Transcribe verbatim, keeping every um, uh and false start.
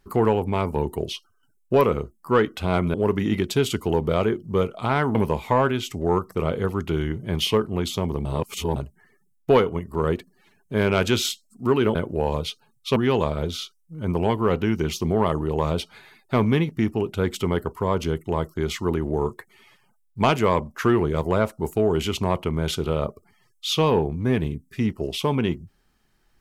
record all of my vocals. What a great time. I want to be egotistical about it, but I remember the hardest work that I ever do, and certainly some of them I've done. Boy, it went great. And I just really don't know what that was. So I realize, and the longer I do this, the more I realize how many people it takes to make a project like this really work. My job, truly, I've laughed before, is just not to mess it up. So many people, so many